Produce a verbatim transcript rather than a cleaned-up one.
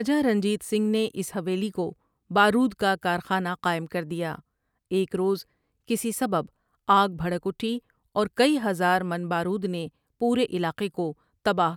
راجہ رنجیت سنگھ نے اس حویلی کو بارود کا کارخانہ قائم کر دیا ایک روز کسی سبب آگ بھڑک اٹھی اور کئی ہزار من بارود نے پورے علاقے کو تباہ